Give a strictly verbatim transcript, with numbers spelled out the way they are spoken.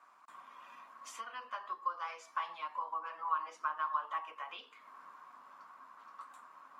Zer gertatuko da Espainiako gobernuan ez badago aldaketarik?